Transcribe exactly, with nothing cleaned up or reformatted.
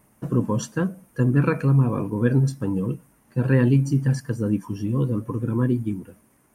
Aquesta proposta també reclamava al govern espanyol que realitzi tasques de difusió del programari lliure.